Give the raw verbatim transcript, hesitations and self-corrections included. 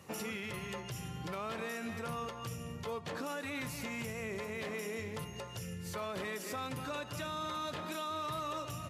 नरेंद्र पोखरी सिए सहे शंख चक्र